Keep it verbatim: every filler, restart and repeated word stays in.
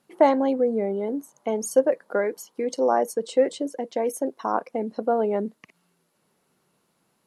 Family reunions and civic groups utilize the church's adjacent park and pavilion.